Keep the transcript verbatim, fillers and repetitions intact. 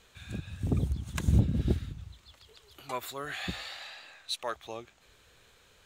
muffler, spark plug.